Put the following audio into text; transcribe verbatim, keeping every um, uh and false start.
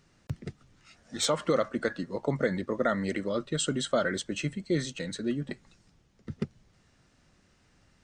Il software applicativo comprende i programmi rivolti a soddisfare le specifiche esigenze degli utenti.